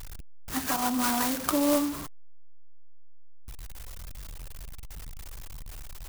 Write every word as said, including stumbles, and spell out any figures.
Assalamualaikum.